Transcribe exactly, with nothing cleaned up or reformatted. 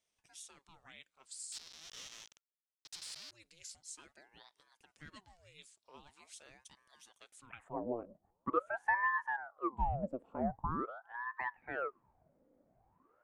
percent rate of slightly decent sample rate in a compatible wave, all of you say to music like five four one. But if for some reason your game is of higher quality, then who?